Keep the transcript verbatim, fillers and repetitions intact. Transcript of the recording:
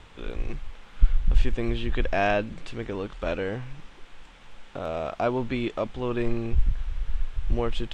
and a few things you could add to make it look better. Uh, I will be uploading more tutorials